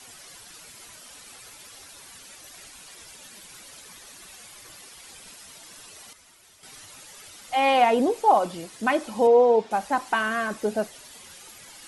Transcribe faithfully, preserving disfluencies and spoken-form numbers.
É, aí não pode. Mas roupa, sapato, essas